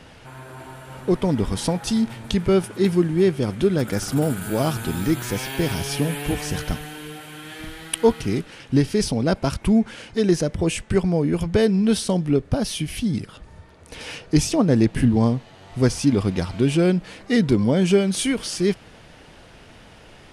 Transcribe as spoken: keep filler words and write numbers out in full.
Autant de ressentis qui peuvent évoluer vers de l'agacement, voire de l'exaspération pour certains. Ok, les faits sont là partout et les approches purement urbaines ne semblent pas suffire. Et si on allait plus loin, voici le regard de jeunes et de moins jeunes sur ces